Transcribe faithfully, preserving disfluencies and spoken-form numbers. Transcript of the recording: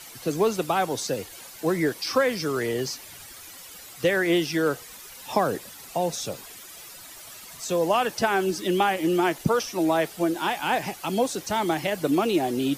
Because what does the Bible say? Where your treasure is, there is your heart also. So a lot of times in my in my personal life, when I, I, I most of the time I had the money I need,